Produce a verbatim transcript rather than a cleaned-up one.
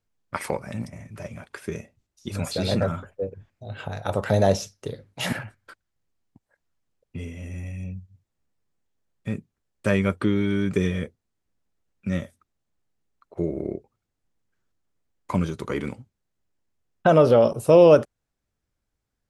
あ、そうだよね。大学生。忙しいしな。はい。あと金ないしっていう。えー、え、大学でね、こう、彼女とかいるの？彼女、そう